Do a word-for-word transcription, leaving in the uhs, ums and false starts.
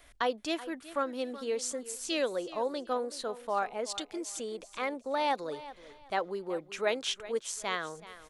I differed from him here sincerely, only going so far as to concede, and gladly, that we were drenched with sound.